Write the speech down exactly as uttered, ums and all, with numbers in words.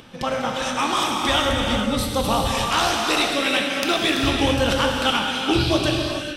পারে না। আমার প্যারা নবী মুস্তাফা আর দেরি করে নাই, নবীর নবুয়তের হাতখানা উম্মতের